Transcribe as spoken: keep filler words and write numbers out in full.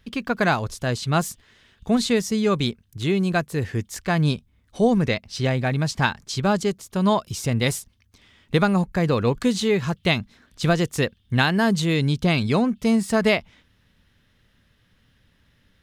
結果からお伝えします。今週水曜日じゅうにがつふつかにホームで試合がありました千葉ジェッツとの一戦です。レバンガ北海道ろくじゅうはってん、千葉ジェッツななじゅうにてん、よんてん差で